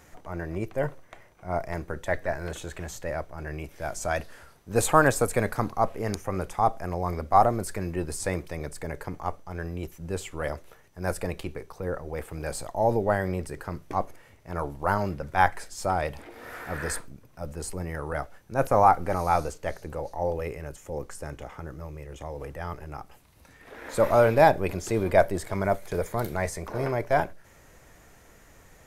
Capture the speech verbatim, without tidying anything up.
underneath there uh, and protect that, and it's just going to stay up underneath that side. This harness that's going to come up in from the top and along the bottom, it's going to do the same thing. It's going to come up underneath this rail, and that's going to keep it clear away from this. All the wiring needs to come up and around the back side of this of this linear rail, and that's a lot going to allow this deck to go all the way in its full extent to one hundred millimeters all the way down and up. So other than that, we can see we've got these coming up to the front nice and clean like that.